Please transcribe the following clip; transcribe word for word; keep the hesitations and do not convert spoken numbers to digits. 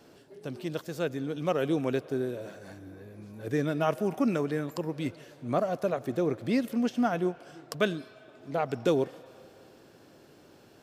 التمكين الاقتصادي المرأة اليوم ولات هذا نعرفوه كلنا ولينا نقروا به. المرأة تلعب في دور كبير في المجتمع اليوم. قبل لعب الدور